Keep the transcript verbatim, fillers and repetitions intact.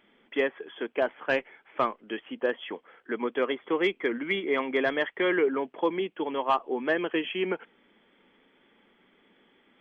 pièce se casserait. Fin de citation. Le moteur historique, lui et Angela Merkel l'ont promis, tournera au même régime.